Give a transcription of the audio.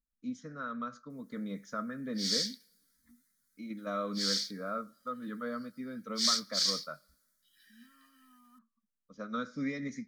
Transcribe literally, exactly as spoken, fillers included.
hice nada más como que mi examen de nivel y la universidad donde yo me había metido entró en bancarrota. O sea, no estudié ni siquiera